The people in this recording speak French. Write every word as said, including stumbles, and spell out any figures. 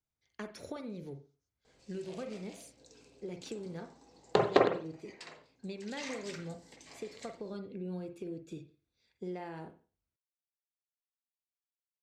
à trois niveaux. Le droit d'aînesse, la Keuna et la royauté. Mais malheureusement, ces trois couronnes lui ont été ôtées. La